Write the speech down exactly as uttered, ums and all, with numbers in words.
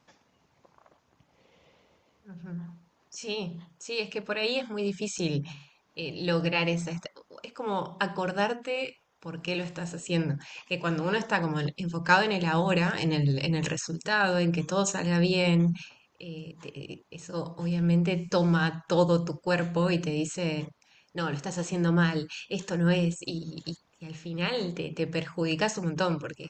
Ujú. Sí, sí, es que por ahí es muy difícil eh, lograr esa... esta- Es como acordarte por qué lo estás haciendo. Que cuando uno está como en- enfocado en el ahora, en el, en el resultado, en que todo salga bien, eh, te- eso obviamente toma todo tu cuerpo y te dice, no, lo estás haciendo mal, esto no es, y, y- y al final te, te perjudicas un montón, porque